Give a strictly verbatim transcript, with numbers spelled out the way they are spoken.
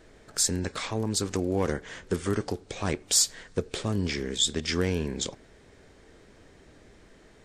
in the columns of the water, the vertical pipes, the plungers, the drains,